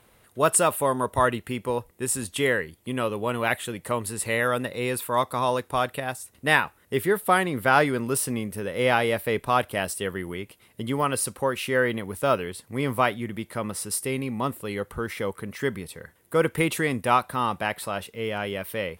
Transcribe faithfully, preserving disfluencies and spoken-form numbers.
What's up, former party people? This is Jerry, you know, the one who actually combs his hair on the A is for Alcoholic podcast. Now, if you're finding value in listening to the A I F A podcast every week, and you want to support sharing it with others, we invite you to become a sustaining monthly or per show contributor. Go to patreon.com backslash AIFA